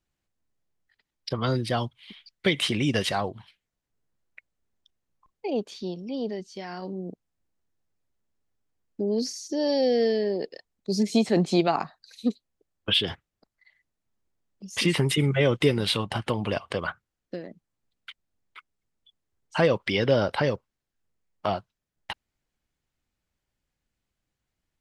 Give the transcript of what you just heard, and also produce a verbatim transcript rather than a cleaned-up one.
怎么样叫费体力的家务？费体力的家务，不是不是吸尘机吧？不是，不是吸吸尘机没有电的时候它动不了，对吧？对，它有别的，它有呃